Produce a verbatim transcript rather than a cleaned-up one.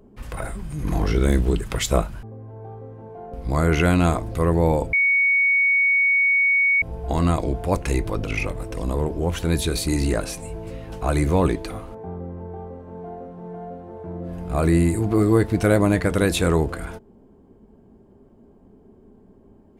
Pa može da mi bude, pa šta? Moja žena prvo, ona u potaji podržava to, ona uopšte neće da se izjasni, ali voli to. Ali uvijek mi treba neka treća ruka.